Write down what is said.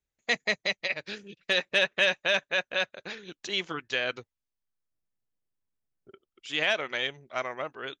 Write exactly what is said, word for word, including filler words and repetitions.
T for dead. She had a name. I don't remember it.